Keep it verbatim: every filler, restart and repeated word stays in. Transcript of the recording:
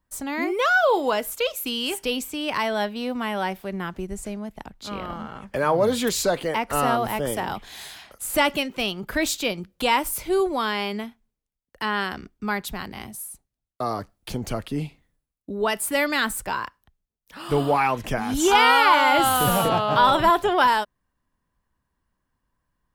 listener. No, Stacy. Stacy, I love you. My life would not be the same without you. Aww. And now, what is your second X O X O. Um, second thing, Christian, guess who won um, March Madness? Uh, Kentucky. What's their mascot? The Wildcats. Yes. Oh. All about the Wild.